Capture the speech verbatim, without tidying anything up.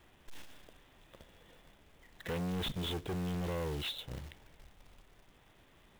Конечно же, ты мне нравишься.